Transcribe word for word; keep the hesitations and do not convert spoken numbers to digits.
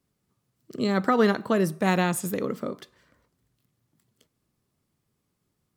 Yeah, probably not quite as badass as they would have hoped.